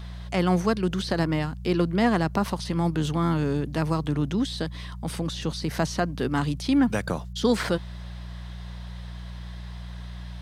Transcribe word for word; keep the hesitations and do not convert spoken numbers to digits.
elle envoie de l'eau douce à la mer. Et l'eau de mer, elle n'a pas forcément besoin euh, d'avoir de l'eau douce en fonction sur ses façades maritimes. D'accord. Sauf